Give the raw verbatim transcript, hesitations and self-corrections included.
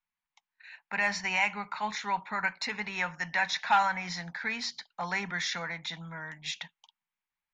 But as the agricultural productivity of the Dutch colonies increased, a labor shortage emerged.